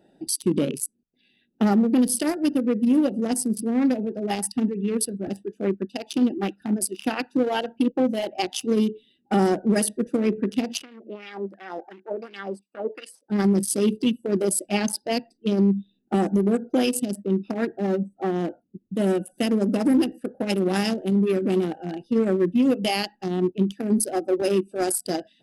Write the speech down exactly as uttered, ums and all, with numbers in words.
next two days. Um, we're going to start with a review of lessons learned over the last hundred years of respiratory protection. It might come as a shock to a lot of people that actually uh, respiratory protection and uh, an organized focus on the safety for this aspect in uh, the workplace has been part of uh, the federal government for quite a while, and we are going to uh, hear a review of that um, in terms of a way for us to